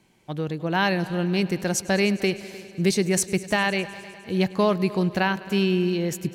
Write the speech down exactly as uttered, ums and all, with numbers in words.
In modo regolare, naturalmente, trasparente, invece di aspettare gli accordi, i contratti stipulati